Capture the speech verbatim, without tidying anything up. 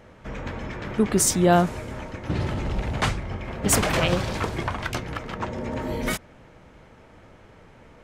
Luke ist hier. Ist okay.